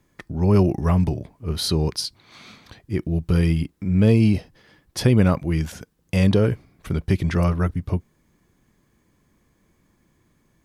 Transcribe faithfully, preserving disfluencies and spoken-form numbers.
Royal Rumble of sorts. It will be me teaming up with Ando from the Pick and Drive Rugby Podcast.